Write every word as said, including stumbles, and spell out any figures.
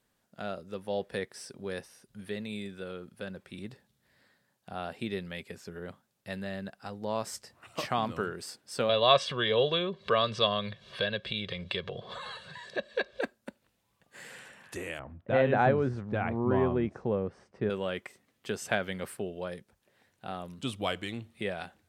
uh, the Vulpix with Vinny the Venipede. Uh, he didn't make it through. And then I lost Chompers. Oh, no. So I lost Riolu, Bronzong, Venipede, and Gibble. Damn. And I was really bomb. close to like just having a full wipe. Um, just wiping? Yeah.